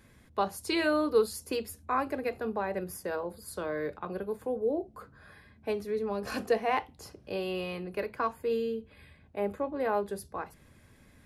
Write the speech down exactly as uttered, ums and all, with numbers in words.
But still, those tips aren't gonna get them by themselves, so I'm gonna go for a walk, hence the reason why I got the hat, and get a coffee, and probably I'll just buy